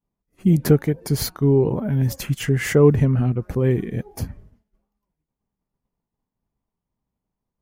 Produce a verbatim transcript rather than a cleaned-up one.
He took it to school and his teacher showed him how to play it.